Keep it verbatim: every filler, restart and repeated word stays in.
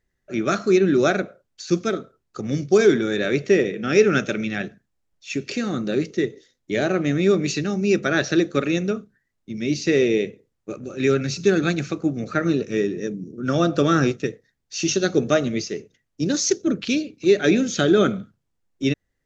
Y bajo y era un lugar súper como un pueblo era, ¿viste? No era una terminal. Yo, ¿qué onda, viste? Y agarra a mi amigo y me dice, no, Miguel, pará, sale corriendo y me dice, le digo, necesito ir al baño, Facu, mojarme, el- el- el- no aguanto más, ¿viste? Sí, yo te acompaño, me dice. Y no sé por qué, eh, había un salón.